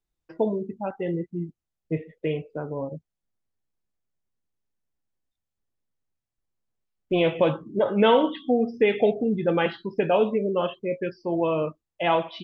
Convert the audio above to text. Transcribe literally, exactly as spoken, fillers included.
comum que está tendo nesses, nesses tempos agora. Sim, é, pode, não, não, tipo, ser confundida, mas tipo, você dá o diagnóstico que a pessoa é autista